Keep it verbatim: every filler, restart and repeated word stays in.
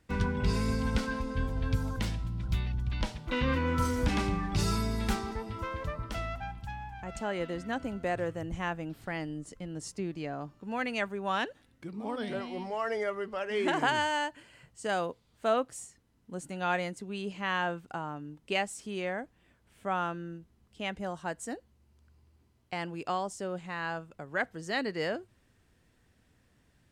I tell you, there's nothing better than having friends in the studio. Good morning, everyone. Good morning. Good morning, everybody. So, folks, listening audience, we have um, guests here from Camp Hill Hudson, and we also have a representative